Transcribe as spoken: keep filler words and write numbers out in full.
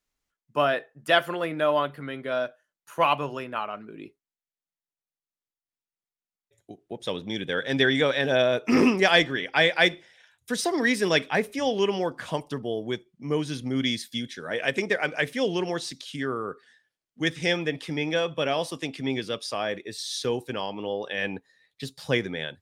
But definitely no on Kuminga. Probably not on Moody. Whoops, I was muted there. And there you go. And uh, yeah, I agree. I, I, for some reason, like I feel a little more comfortable with Moses Moody's future. I, I think that I, I feel a little more secure with him than Kuminga, but I also think Kuminga's upside is so phenomenal, and just play the man.